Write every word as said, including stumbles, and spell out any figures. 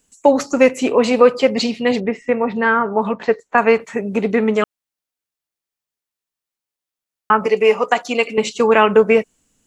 spoustu věcí o životě dřív, než by si možná mohl představit, kdyby měl a kdyby jeho tatínek nešťoural do věcí